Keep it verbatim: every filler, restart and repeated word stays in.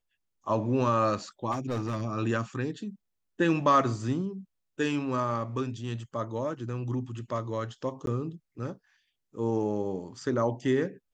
algumas quadras a- ali à frente, tem um barzinho, tem uma bandinha de pagode, né, um grupo de pagode tocando, né? Ou sei lá o quê.